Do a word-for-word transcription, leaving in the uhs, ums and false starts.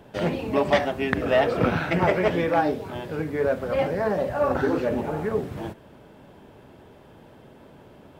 Belum pernah di les. Masih kirai, terus kirai berapa ya? Juga kan review.